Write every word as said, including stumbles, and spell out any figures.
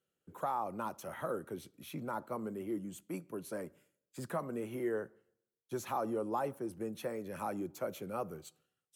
the crowd, not to her, because she's not coming to hear you speak per se. She's coming to hear just how your life has been changed and how you're touching others.